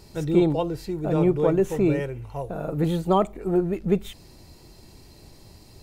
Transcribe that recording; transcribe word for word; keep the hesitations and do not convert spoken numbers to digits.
a scheme, new policy, without a new policy, where and how. Uh, which is not, which